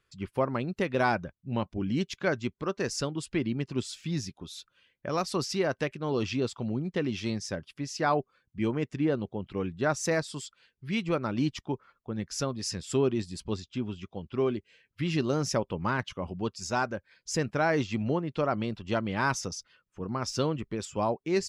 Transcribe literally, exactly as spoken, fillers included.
de forma integrada uma política de proteção dos perímetros físicos. Ela associa tecnologias como inteligência artificial, biometria no controle de acessos, vídeo analítico, conexão de sensores, dispositivos de controle, vigilância automática robotizada, centrais de monitoramento de ameaças, formação de pessoal especializado